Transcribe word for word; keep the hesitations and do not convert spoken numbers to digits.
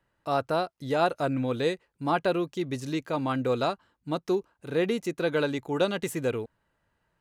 ಆತ ಯಾರ್ ಅನ್ಮೊಲೆ, ಮಾಟರು ಕಿ ಬಿಜ್ಲೀ ಕಾ ಮಂಡೋಲ ಮತ್ತು ರೆಡಿ ಚಿತ್ರಗಳಲ್ಲಿ ಕೂಡ ನಟಿಸಿದರು.